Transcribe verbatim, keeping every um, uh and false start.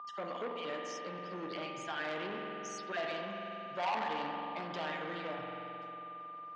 from opiates include anxiety, sweating, vomiting, and diarrhea.